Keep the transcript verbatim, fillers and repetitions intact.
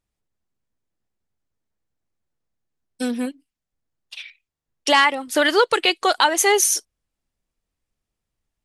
Ujú. Claro, sobre todo porque hay co- a veces